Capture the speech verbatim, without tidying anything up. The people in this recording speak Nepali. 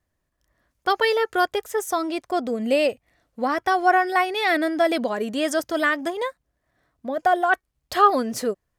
तपाईँलाई प्रत्यक्ष सङ्गीतको धुनले वातावरणलाई नै आनन्दले भरिदिए जस्तो लाग्दैन? म त लट्ठ हुन्छु।